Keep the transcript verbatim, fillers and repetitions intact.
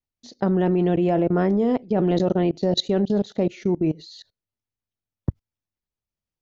amb la minoria alemanya i amb les organitzacions dels caixubis.